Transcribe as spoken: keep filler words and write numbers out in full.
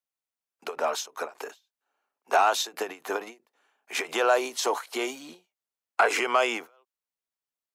dodal Sokrates. Dá se tedy tvrdit, že dělají, co chtějí a že mají